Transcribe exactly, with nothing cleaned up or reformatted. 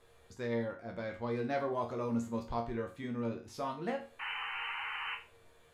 there about Why You'll Never Walk Alone is the most popular funeral song. Let